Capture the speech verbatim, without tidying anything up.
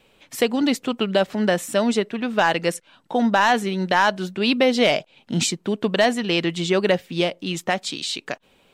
Segundo o estudo da Fundação Getúlio Vargas, com base em dados do I B G E, Instituto Brasileiro de Geografia e Estatística.